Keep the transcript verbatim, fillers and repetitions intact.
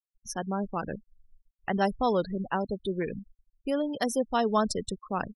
said my father, and I followed him out of the room, feeling as if I wanted to cry.